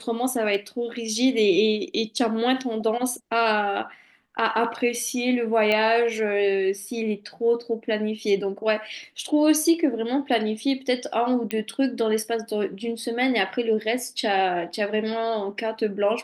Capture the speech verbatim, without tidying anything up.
autrement ça va être trop rigide et, et, et tu as moins tendance à, à apprécier le voyage euh, s'il est trop trop planifié. Donc ouais, je trouve aussi que vraiment planifier peut-être un ou deux trucs dans l'espace de- d'une semaine et après le reste, tu as, tu as vraiment en carte blanche.